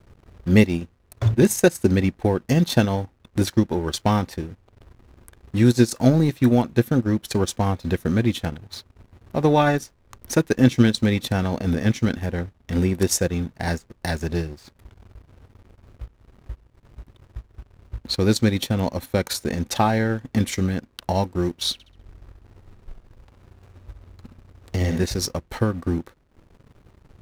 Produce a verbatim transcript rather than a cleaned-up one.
MIDI. This sets the MIDI port and channel this group will respond to. Use this only if you want different groups to respond to different MIDI channels. Otherwise, set the instrument's MIDI channel in the instrument header and leave this setting as, as it is. So this MIDI channel affects the entire instrument, all groups. And this is a per group